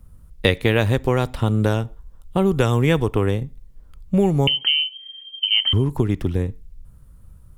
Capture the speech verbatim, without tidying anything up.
একেৰাহে পৰা ঠাণ্ডা আৰু ডাৱৰীয়া বতৰে মোৰ মন ধুৰ কৰি তোলে।